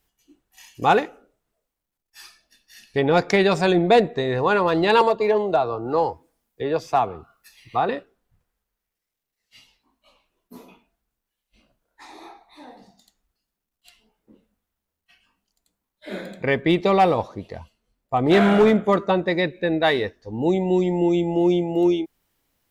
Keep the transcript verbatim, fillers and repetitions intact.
¿Vale? Que no es que ellos se lo inventen. Dicen, bueno, mañana vamos a tirar un dado. No, ellos saben. ¿Vale? Repito la lógica. Para mí es muy importante que entendáis esto. Muy, muy, muy, muy, muy